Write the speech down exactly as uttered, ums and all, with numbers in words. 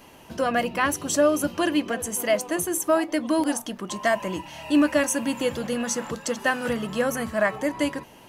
То американско шоу за първи път се среща със своите български почитатели. И макар събитието да имаше подчертано религиозен характер, тъй като